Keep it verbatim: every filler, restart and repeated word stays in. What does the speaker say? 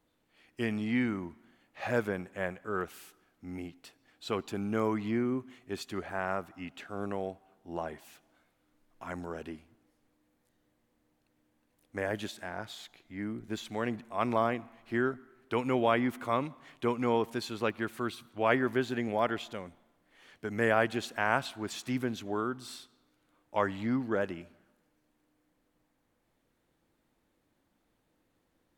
In you, heaven and earth meet. So to know you is to have eternal life. I'm ready. May I just ask you this morning, online, here, don't know why you've come, don't know if this is like your first, why you're visiting Waterstone, but may I just ask with Stephen's words, are you ready?